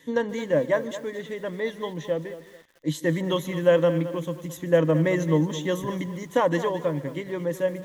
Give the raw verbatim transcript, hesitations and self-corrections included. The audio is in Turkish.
değil ha. Gelmiş böyle şeyden mezun olmuş abi. İşte Windows yedilerden, Microsoft X P'lerden mezun olmuş. Yazılım bildiği sadece o kanka. Geliyor mesela